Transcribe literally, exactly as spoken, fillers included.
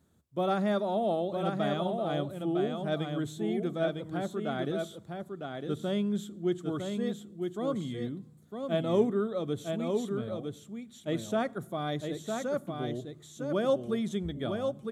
But I have all and abound, I am full, having received of Epaphroditus the things which were sent from you, an odor of a sweet smell, a sacrifice acceptable, well-pleasing to God.